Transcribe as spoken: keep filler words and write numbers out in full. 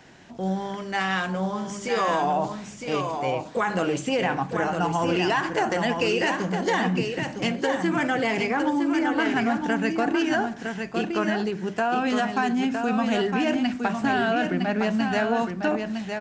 un Un anuncio, este, anuncio, cuando lo este, hiciéramos, pero cuando lo nos hiciéramos, obligaste a pero tener nos que ir a obligaste a tener que Tunuyán. ir a Entonces, Tunuyán. bueno, le agregamos Entonces, un día bueno, le más a nuestro agregamos un día más a recorrido nuestro y con recorrido el diputado y con el Villafañe diputado fuimos el Villafañe viernes fuimos el pasado, el viernes primer viernes de pasado, el primer agosto, viernes de